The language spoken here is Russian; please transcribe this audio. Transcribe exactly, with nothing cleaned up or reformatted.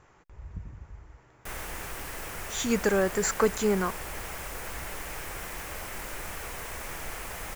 хитрая ты скотина